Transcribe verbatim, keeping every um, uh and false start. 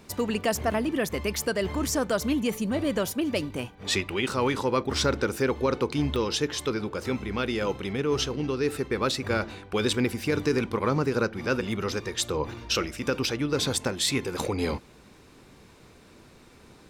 Públicas para libros de texto del curso dos mil diecinueve dos mil veinte. Si tu hija o hijo va a cursar tercero, cuarto, quinto o sexto de educación primaria o primero o segundo de F P básica, puedes beneficiarte del programa de gratuidad de libros de texto. Solicita tus ayudas hasta el siete de junio.